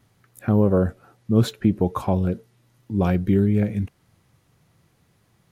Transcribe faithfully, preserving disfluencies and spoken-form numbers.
However, most people call it Liberia International.